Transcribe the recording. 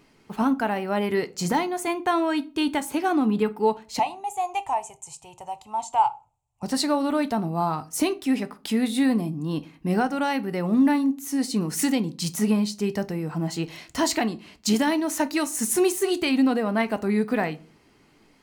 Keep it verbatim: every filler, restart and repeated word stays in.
ファンから言われる時代の先端を言っていたセガの魅力を社員目線で解説していただきました。私が驚いたのは、せんきゅうひゃくきゅうじゅうねんにメガドライブでオンライン通信をすでに実現していたという話。確かに時代の先を進みすぎているのではないかというくらい。